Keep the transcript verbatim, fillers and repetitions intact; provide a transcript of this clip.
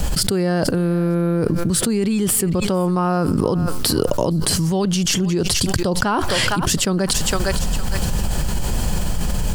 Boostuję, yy, boostuję Reelsy, bo to ma od, odwodzić ludzi od TikToka i przyciągać, przyciągać, przyciągać.